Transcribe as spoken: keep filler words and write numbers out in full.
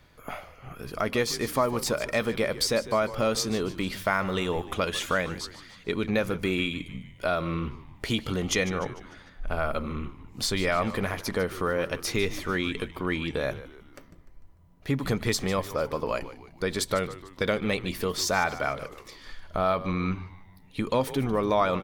I guess if I were to ever get upset by a person, it would be family or close friends. It would never be um, people in general. Um, so yeah, I'm going to have to go for a, a tier three agree there. People can piss me off though, by the way. They just don't, they don't make me feel sad about it. Um, you often rely on